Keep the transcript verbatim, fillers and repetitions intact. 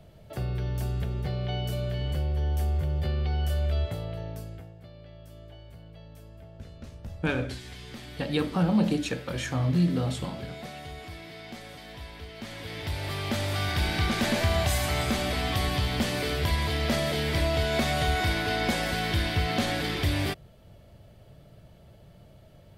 Evet. Ya yapar ama geç yapar. Şu an değil, daha sonra yapar.